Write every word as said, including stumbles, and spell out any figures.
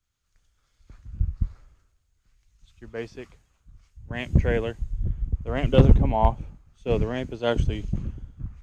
Just your basic ramp trailer. The ramp doesn't come off, so the ramp is actually